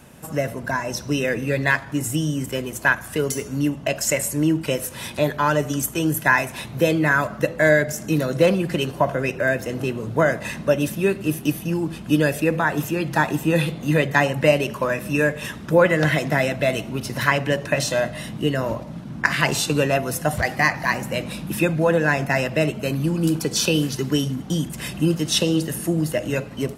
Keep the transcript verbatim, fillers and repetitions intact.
level, guys, where you're not diseased and it's not filled with mu excess mucus and all of these things, guys, then now the herbs, you know, then you could incorporate herbs and they will work. But if you're if, if you you know if your body if you're di if you're you're diabetic, or if you're borderline diabetic, which is high blood pressure, you know, high sugar level, stuff like that, guys, then if you're borderline diabetic, then you need to change the way you eat. You need to change the foods that you're, you're